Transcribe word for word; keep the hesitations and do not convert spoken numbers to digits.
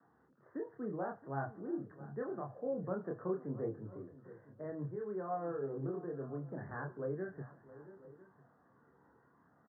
since we left last week, there was a whole bunch of coaching vacancies. And here we are a little bit a week and a half later.